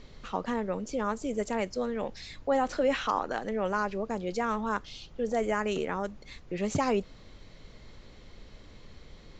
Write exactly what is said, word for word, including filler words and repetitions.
好看的容器，然后自己在家里做那种味道特别好的那种蜡烛。我感觉这样的话，就是在家里，然后比如说下雨